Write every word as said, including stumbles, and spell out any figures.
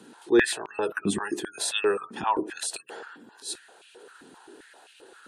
lacer rod goes right through the center of the power piston. So